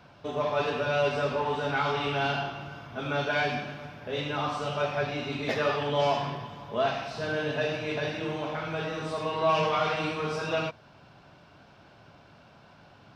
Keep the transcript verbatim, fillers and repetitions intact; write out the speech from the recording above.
فقد فاز فوزا عظيما. أما بعد، فإن أصدق الحديث كتاب الله، وأحسن الهدي هدي محمد صلى الله عليه وسلم.